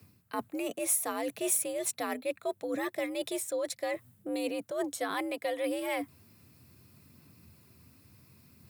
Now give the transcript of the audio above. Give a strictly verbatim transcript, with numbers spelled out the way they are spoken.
अपने इस साल के सेल्स टारगेट को पूरा करने की सोचकर मेरी तो जान निकल रही है।